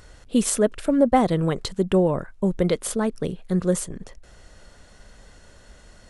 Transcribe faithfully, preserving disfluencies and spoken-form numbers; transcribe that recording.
He slipped from the bed and went to the door, opened it slightly, and listened.